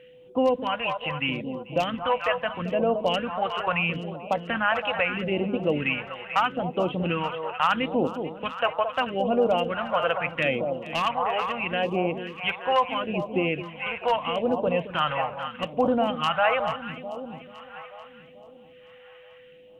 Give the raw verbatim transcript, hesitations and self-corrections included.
ఎక్కువ పాలు ఇచ్చింది. దాంతో పెద్ద కుండలో పాలు పోసుకొని పట్టణానికి బయలుదేరింది గౌరి. ఆ సంతోషములో ఆమెకు కొత్త కొత్త ఊహలు రావడం మొదలుపెట్టాయి. ఆవు రోజు ఇలాగే ఎక్కువ పాలు ఇస్తే ఇంకో ఆవును కొనేస్తాను, అప్పుడు నా ఆదాయం